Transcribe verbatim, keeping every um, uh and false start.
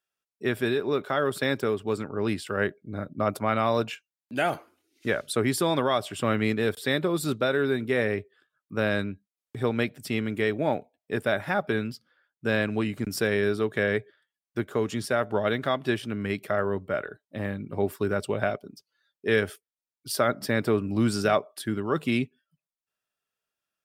if it, it look, Cairo Santos wasn't released, right? Not, not to my knowledge. No. Yeah. So he's still on the roster. So, I mean, if Santos is better than Gay, then he'll make the team and Gay won't. If that happens, then what you can say is, okay, the coaching staff brought in competition to make Cairo better. And hopefully that's what happens. If Santos loses out to the rookie,